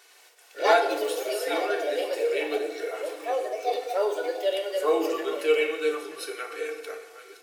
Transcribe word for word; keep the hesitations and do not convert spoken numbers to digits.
La dimostrazione del teorema del grafico. Fa uso del teorema della, fa uso del teorema della funzione aperta.